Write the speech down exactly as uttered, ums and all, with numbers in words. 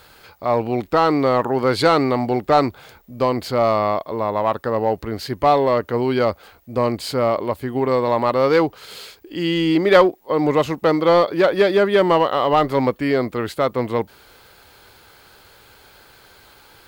al voltant, rodejant, envoltant doncs, la, la barca de bou principal que duia doncs, la figura de la Mare de Déu. I mireu, ens va sorprendre, ja, ja, ja havíem abans al matí entrevistat doncs, el